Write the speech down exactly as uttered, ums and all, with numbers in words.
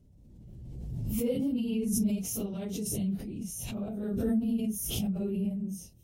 Vietnamese makes the largest increase. However, Burmese, Cambodians,